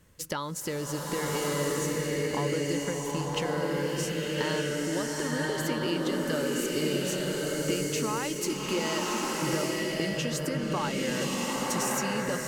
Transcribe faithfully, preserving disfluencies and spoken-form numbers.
downstairs if there is, all the different features. And what the real estate agent does is they try to get the interested buyer to see the